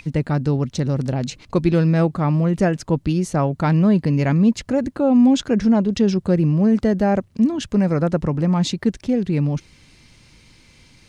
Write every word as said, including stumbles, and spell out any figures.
alte cadouri celor dragi. Copilul meu, ca mulți alți copii sau ca noi când eram mici, cred că Moș Crăciun aduce jucării multe, dar nu își pune vreodată problema și cât cheltuie Moș